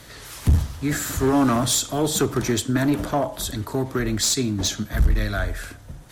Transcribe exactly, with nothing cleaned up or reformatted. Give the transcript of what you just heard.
Euphronios also produced many pots incorporating scenes from everyday life.